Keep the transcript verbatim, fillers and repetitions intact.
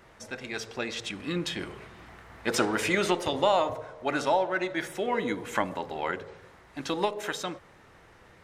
that he has placed you into. It's a refusal to love what is already before you from the Lord and to look for some